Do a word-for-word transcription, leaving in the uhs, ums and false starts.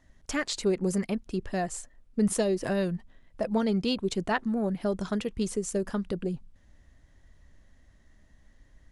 Attached to it was an empty purse, Monceux's own, that one indeed which had that morn held the hundred pieces so comfortably.